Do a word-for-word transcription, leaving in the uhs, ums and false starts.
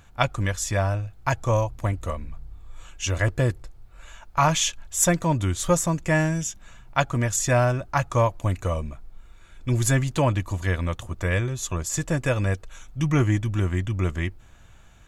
à commercial accor point com. Je répète, H cinquante-deux soixante-quinze à commercial accor point com. Nous vous invitons à découvrir notre hôtel sur le site internet w w w